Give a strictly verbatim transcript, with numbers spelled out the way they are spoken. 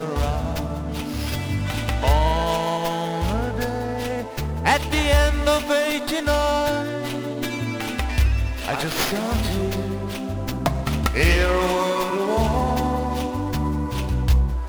On a day at the end of eighty-nine, I just can't hear, hear a word of war.